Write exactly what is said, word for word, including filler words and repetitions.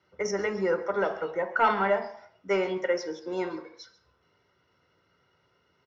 es elegido por la propia Cámara de entre sus miembros.